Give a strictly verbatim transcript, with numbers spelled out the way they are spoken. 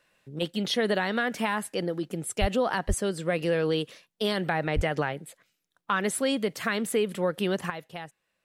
making sure that I'm on task and that we can schedule episodes regularly and by my deadlines. Honestly, the time saved working with Hivecast